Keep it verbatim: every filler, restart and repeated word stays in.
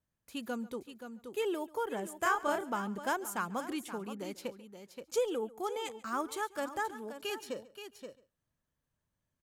થી ગમતું કે લોકો રસ્તા પર બાંધકામ સામગ્રી છોડી દે છે, જે લોકોને આવ જા કરતા રોકે છે.